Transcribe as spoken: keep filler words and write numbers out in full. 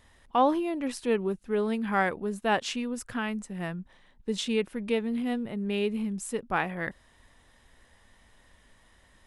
All he understood with thrilling heart was that she was kind to him, that she had forgiven him and made him sit by her.